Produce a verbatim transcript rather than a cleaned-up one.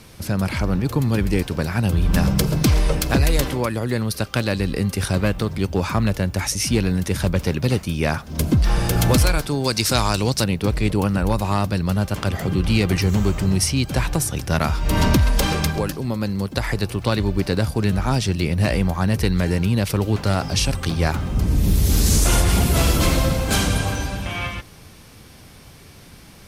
فمرحبا بكم والبداية بالعناوين. الهيئة العليا المستقلة للانتخابات تطلق حملة تحسيسية للانتخابات البلدية. وزارة الدفاع الوطني تؤكد أن الوضع بالمناطق الحدودية بالجنوب التونسي تحت السيطرة. والأمم المتحدة تطالب بتدخل عاجل لإنهاء معاناة المدنيين في الغوطة الشرقية.